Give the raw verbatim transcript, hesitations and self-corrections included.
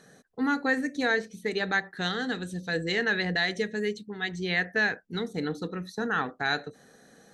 Uma coisa que eu acho que seria bacana você fazer, na verdade, é fazer tipo uma dieta, não sei, não sou profissional, tá?